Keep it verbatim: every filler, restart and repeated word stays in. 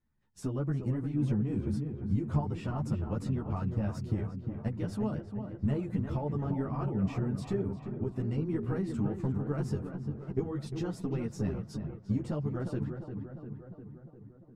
Celebrity interviews or news, you call the shots on what's in your podcast queue. And guess what? Now you can call them on your auto insurance too, with the Name Your Price tool from Progressive. It works just the way it sounds. You tell Progressive,